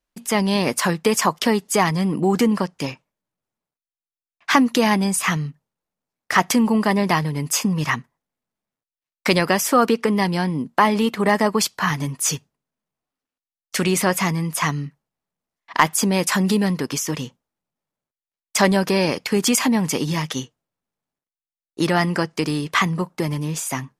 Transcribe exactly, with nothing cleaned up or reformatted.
장에 절대 적혀 있지 않은 모든 것들. 함께하는 삶, 같은 공간을 나누는 친밀함. 그녀가 수업이 끝나면 빨리 돌아가고 싶어하는 집. 둘이서 자는 잠, 아침에 전기면도기 소리, 저녁에 돼지 삼형제 이야기. 이러한 것들이 반복되는 일상.